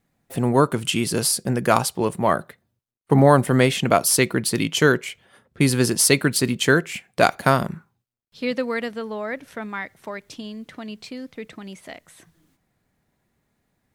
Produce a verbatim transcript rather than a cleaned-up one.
and work of Jesus in the Gospel of Mark. For more information about Sacred City Church, please visit sacred city church dot com. Hear the word of the Lord from Mark fourteen, twenty-two through twenty-six.